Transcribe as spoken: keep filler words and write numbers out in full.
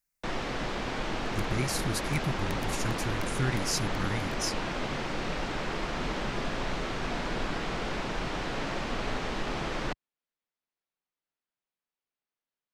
The base was capable of sheltering thirty submarines.